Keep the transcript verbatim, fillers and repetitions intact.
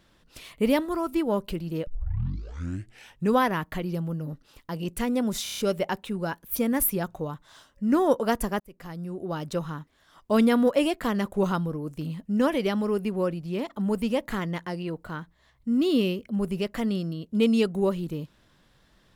Rĩrĩa mũrũthi wokĩrire nĩ warakarire mũno, agĩĩta nyamũ ciothe akiuga, ciana ciakwa, nũũ gatagatĩ kanyu wanjoha? O nyamũ ĩgĩkana kuoha mũrũthi, no rĩrĩa mũrũthi woririe, mũthige kana agĩũka. Niĩ mũthige kanini nĩ niĩ nguohire.